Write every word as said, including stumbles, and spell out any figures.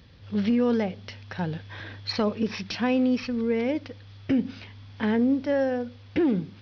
violet color. So it's Chinese red and uh,